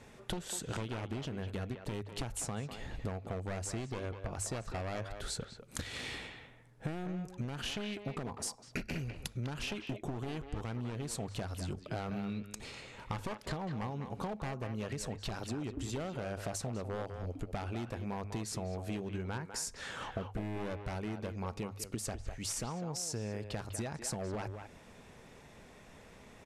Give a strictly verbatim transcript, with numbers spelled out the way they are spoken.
tous regardé, j'en ai regardé peut-être quatre cinq, donc on va essayer de passer à travers tout ça. Euh, marcher, on commence. Marcher ou courir pour améliorer son cardio. Euh, en fait, quand on, quand on parle d'améliorer son cardio, il y a plusieurs euh, façons de voir. On peut parler d'augmenter son V O deux max, on peut euh, parler d'augmenter un petit peu sa puissance euh, cardiaque, son watt.